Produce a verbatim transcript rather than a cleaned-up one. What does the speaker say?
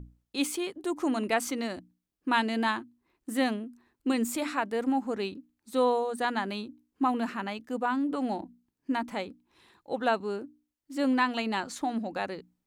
एसे दुखु मोनगासिनो मानोना जों मोनसे हादोर महरै ज' जानानै मावनो हानाय गोबां दङ, नाथाय अब्लाबो जों नांलायना सम हगारो।